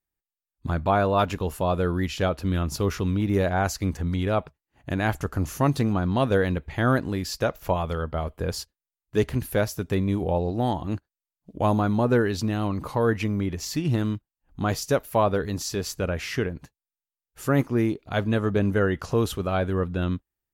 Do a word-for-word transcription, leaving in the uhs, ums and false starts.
My biological father reached out to me on social media asking to meet up, and after confronting my mother and apparently stepfather about this, they confessed that they knew all along. While my mother is now encouraging me to see him, my stepfather insists that I shouldn't. Frankly, I've never been very close with either of them,